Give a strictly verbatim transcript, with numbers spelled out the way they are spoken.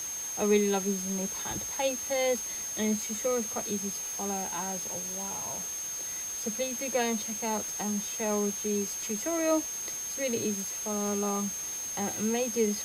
I really love using the patterned papers, and the tutorial is quite easy to follow as well. So please do go and check out um, Cheryl G's tutorial. It's really easy to follow along. Uh, I may do this